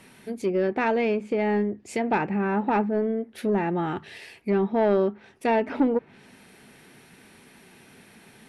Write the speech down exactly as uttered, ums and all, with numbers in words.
几个大类先先把它划分出来嘛，然后再通过